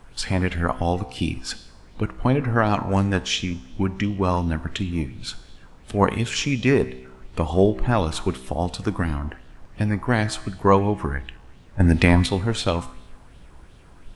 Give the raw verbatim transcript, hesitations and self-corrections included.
handed her all the keys, but pointed her out one that she would do well never to use, for if she did, the whole palace would fall to the ground, and the grass would grow over it, and the damsel herself